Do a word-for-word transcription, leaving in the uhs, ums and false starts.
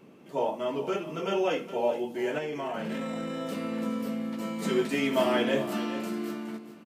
Chord. Now the, the middle eight chord will be an A minor to a D minor